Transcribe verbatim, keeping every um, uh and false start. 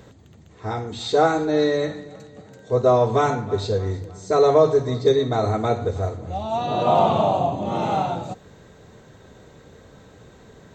همشأن خداوند بشوید. صلوات دیگری مرحمت بفرمایید.